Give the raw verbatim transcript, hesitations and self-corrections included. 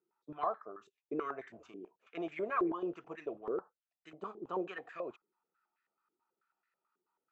markers in order to continue. And if you're not willing to put in the work, then don't don't get a coach.